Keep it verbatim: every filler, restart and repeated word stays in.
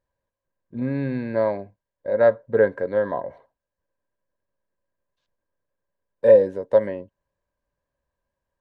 Hum, não. Era branca, normal. É, exatamente.